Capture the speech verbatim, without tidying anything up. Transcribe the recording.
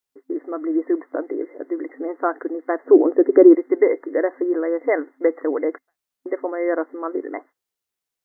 som har blivit substantiv. Att du liksom är en sakkunnig person. Så jag tycker det är lite bökigare. Därför gillar jag själv bättre ord. Det får man ju göra som man vill med.